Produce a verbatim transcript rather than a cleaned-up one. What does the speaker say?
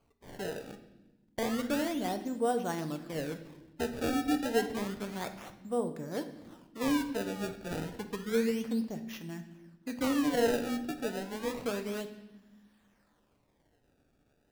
Sir, and the very lad who was, I am afraid, has some people would term perhaps vulgar, once said of his glass at the brewery confectioner, who came to there and supervised his sorting